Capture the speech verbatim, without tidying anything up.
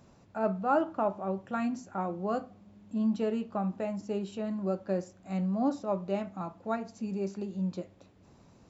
A bulk of our clients are work injury compensation workers and most of them are quite seriously injured